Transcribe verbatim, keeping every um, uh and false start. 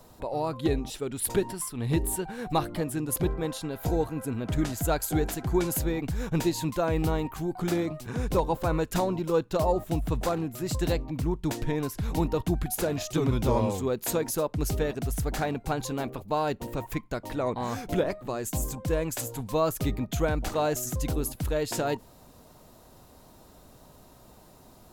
Bei Orgien, ich schwör, du spittest so eine Hitze. Macht keinen Sinn, dass Mitmenschen erfroren sind. Natürlich sagst du jetzt sehr cool deswegen an dich und deinen neuen Crew-Kollegen. Doch auf einmal tauen die Leute auf und verwandeln sich direkt in Blut, du Penis. Und auch du pitchst deine Stimme down. So erzeugst du Atmosphäre, das war keine Punchline, einfach Wahrheit, du verfickter Clown. uh. Black weiß, dass du denkst, dass du was gegen Tramp reißt, ist die größte Frechheit.